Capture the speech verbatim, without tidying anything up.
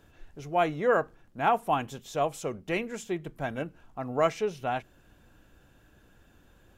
is why Europe now finds itself so dangerously dependent on Russia's national